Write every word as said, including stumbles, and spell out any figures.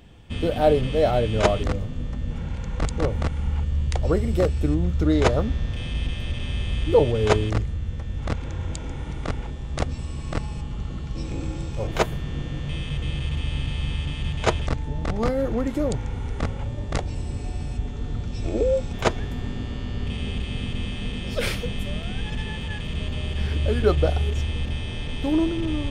They're adding, they added new audio. Bro, are we gonna get through three A M? No way. Oh. Where, where'd he go? Oh. I need a mask. No, no, no, no, no.